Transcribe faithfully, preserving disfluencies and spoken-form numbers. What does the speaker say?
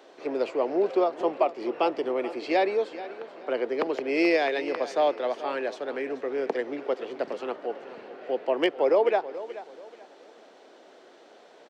régimen de ayuda mutua, son participantes no beneficiarios. Para que tengamos una idea, el año pasado trabajaban en la zona medina un promedio de tres mil cuatrocientas personas por, por, por mes por obra.